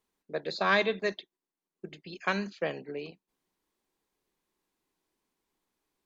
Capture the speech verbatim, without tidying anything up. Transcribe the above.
but decided that would be unfriendly.